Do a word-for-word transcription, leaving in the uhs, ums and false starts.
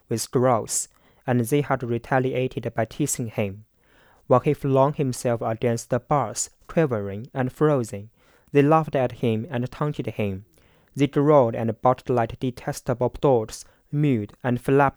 with growls, and they had retaliated by teasing him. When he flung himself against the bars, quivering and frozen, they laughed at him and taunted him. They drawled and barked like detestable dogs, mewed and flapped